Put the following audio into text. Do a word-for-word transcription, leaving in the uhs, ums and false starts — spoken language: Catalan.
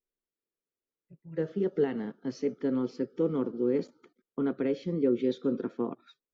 Topografia plana, excepte en el sector nord-oest, on apareixen lleugers contraforts.